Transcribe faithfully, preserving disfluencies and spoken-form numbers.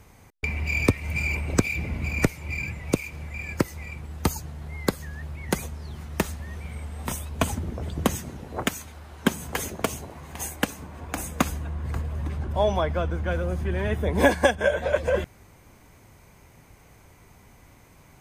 Oh my god, this guy doesn't feel anything.